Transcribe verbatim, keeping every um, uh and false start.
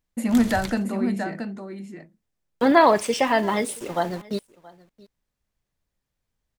型会讲更多一些，更多一些。那我其实还蛮喜欢的 B。